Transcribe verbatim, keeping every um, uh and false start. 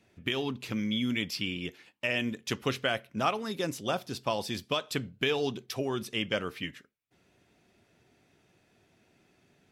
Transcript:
build community and to push back not only against leftist policies, but to build towards a better future.